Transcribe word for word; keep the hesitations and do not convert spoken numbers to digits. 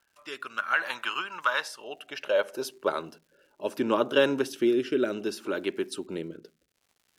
diagonal ein grün-weiß-rot gestreiftes Band, auf die nordrhein-westfälische Landesflagge Bezug nehmend.